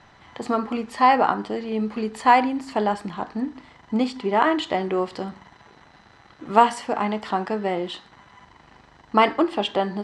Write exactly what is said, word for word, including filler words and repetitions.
dass man Polizeibeamte, die den Polizeidienst verlassen hatten, nicht wieder einstellen durfte. Was für eine kranke Welt. Mein Unverständnis